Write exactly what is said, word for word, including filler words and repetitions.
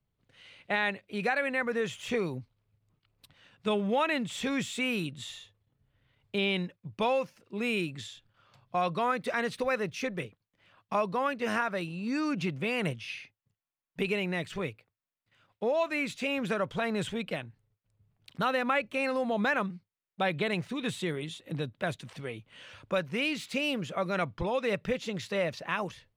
And you got to remember this too. The one and two seeds in both leagues are going to, and it's the way that it should be, are going to have a huge advantage beginning next week. All these teams that are playing this weekend, now they might gain a little momentum by getting through the series in the best of three, but these teams are going to blow their pitching staffs out.